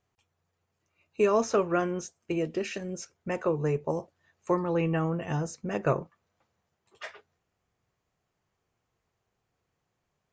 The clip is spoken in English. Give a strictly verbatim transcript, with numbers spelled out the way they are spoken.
He also runs the Editions Mego label, formerly known as Mego.